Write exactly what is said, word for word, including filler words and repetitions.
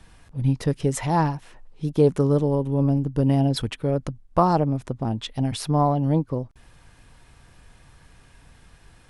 When he took his half, he gave the little old woman the bananas which grow at the bottom of the bunch and are small and wrinkled.